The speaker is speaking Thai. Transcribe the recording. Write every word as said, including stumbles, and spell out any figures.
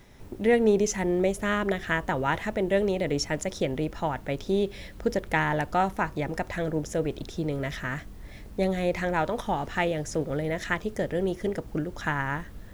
เรื่องนี้ดิฉันไม่ทราบนะคะแต่ว่าถ้าเป็นเรื่องนี้เดี๋ยวดิฉันจะเขียนรีพอร์ตไปที่ผู้จัดการแล้วก็ฝากย้ำกับทางรูมเซอร์วิสอีกทีนึงนะคะยังไงทางเราต้องขออภัยอย่างสูงเลยนะคะที่เกิดเรื่องนี้ขึ้นกับคุณลูกค้า